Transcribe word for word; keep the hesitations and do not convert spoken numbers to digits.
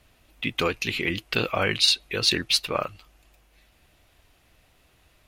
Die deutlich älter als er selbst waren.